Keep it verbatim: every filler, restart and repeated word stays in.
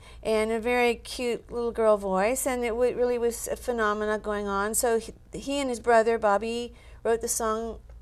and a very cute little girl voice, and it w really was a phenomena going on. So he, he and his brother Bobby wrote the song